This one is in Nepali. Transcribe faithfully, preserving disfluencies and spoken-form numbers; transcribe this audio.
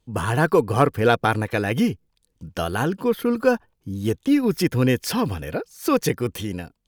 भाडाको घर फेला पार्नका लागि दलालको शुल्क यति उचित हुनेछ भनेर सोचेको थिइनँ।